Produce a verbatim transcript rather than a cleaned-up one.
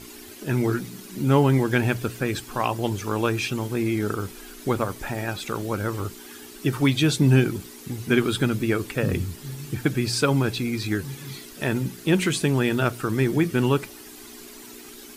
and we're knowing we're going to have to face problems relationally or with our past or whatever, if we just knew that it was going to be okay, mm-hmm. it would be so much easier. And interestingly enough for me, we've been looking,